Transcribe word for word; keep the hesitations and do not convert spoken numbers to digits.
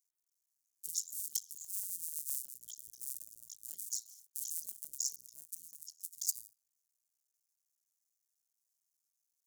Les fulles profundament lobulades del roure de les valls ajuda a la seva ràpida identificació.